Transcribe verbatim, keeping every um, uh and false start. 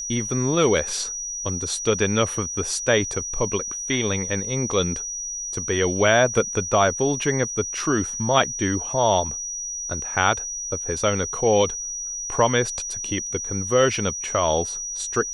Even Lewis understood enough of the state of public feeling in England to be aware that the divulging of the truth might do harm, and had, of his own accord, promised to keep the conversion of Charles strictly